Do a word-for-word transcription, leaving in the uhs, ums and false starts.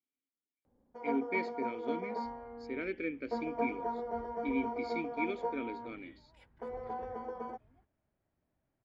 El pes per als homes serà de trenta-cinc quilos i vint-i-cinc quilos per a les dones.